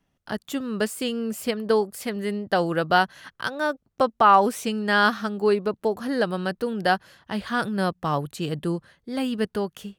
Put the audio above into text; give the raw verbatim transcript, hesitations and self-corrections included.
ꯑꯆꯨꯝꯕꯁꯤꯡ ꯁꯦꯝꯗꯣꯛ ꯁꯦꯝꯖꯤꯟ ꯇꯧꯔꯕ ꯑꯉꯛꯄ ꯄꯥꯎꯁꯤꯡꯅ ꯍꯪꯒꯣꯏꯕ ꯄꯣꯛꯍꯜꯂꯕ ꯃꯇꯨꯡꯗ ꯑꯩꯍꯥꯛꯅ ꯄꯥꯎ ꯆꯦ ꯑꯗꯨ ꯂꯩꯕ ꯇꯣꯛꯈꯤ ꯫